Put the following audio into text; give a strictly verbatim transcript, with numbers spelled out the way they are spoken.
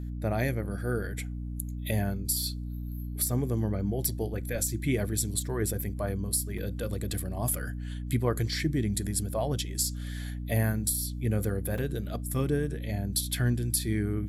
that I have ever heard. And some of them are by multiple, like the S C P, every single story is, I think, by mostly a, like a different author. People are contributing to these mythologies, and, you know, they're vetted and upvoted and turned into